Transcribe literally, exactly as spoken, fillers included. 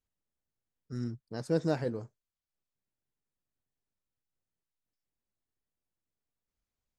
امم انا سمعت انها حلوه.